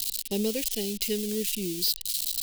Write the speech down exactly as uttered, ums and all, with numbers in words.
My mother thanked him and refused.